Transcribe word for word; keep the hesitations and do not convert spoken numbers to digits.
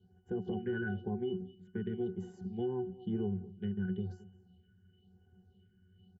So from there lah, for me, Spider-Man is more hero than others.